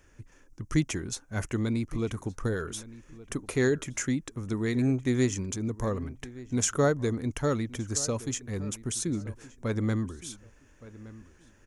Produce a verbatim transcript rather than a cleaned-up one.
The preachers, after many political prayers, took care to treat of the reigning divisions in the Parliament, and ascribed them entirely to the selfish ends pursued by the members.